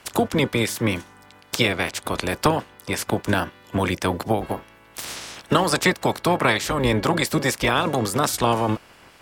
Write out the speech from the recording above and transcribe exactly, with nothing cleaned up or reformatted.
skupni pesmi, ki je več kot le to, je skupna molitev k Bogu. No, v začetku oktobra je šel njen drugi studijski album z naslovom